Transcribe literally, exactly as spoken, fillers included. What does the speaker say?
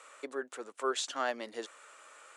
for the first time in his